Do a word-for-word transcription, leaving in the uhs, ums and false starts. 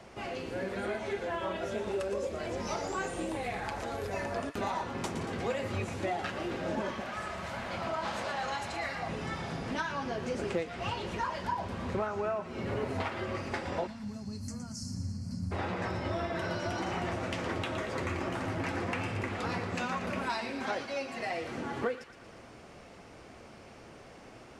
What have you bet? Last year. Not on the Disney. Okay. Come on, Will. Come on, Will. Wait for us. Hi, welcome home. How are you doing today? Great.